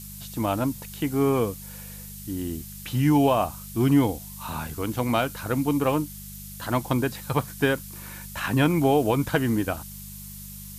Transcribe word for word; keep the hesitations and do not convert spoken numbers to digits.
하시지만은 특히 그 이 비유와 은유, 아 이건 정말 다른 분들하고는 단언컨대 제가 봤을 때 단연 뭐 원탑입니다.